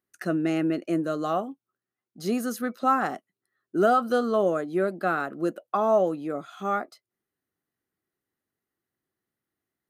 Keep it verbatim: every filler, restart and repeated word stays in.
commandment in the law? Jesus replied, love the Lord your God with all your heart,